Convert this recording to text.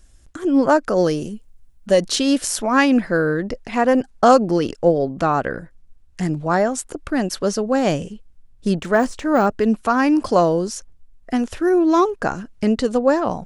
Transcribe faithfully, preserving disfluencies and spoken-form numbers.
Unluckily, the chief swineherd had an ugly old daughter, and whilst the prince was away, he dressed her up in fine clothes and threw Lanka into the well.